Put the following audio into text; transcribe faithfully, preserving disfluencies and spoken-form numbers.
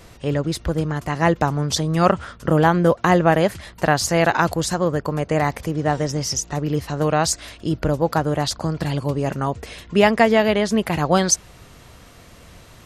El obispo de Matagalpa, Monseñor Rolando Álvarez, tras ser acusado de cometer actividades desestabilizadoras y provocadoras contra el gobierno. Bianca Jaguer es nicaragüense.